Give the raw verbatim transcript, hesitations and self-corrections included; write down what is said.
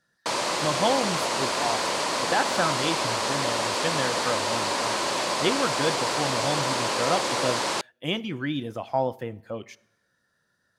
Mahomes is awesome, but that foundation has been there, and it's been there for a long time. They were good before Mahomes even showed up because Andy Reid is a Hall of Fame coach.